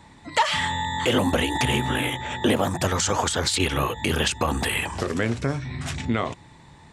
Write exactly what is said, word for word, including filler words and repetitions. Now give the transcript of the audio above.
El hombre increíble levanta los ojos al cielo y responde. ¿Tormenta? No.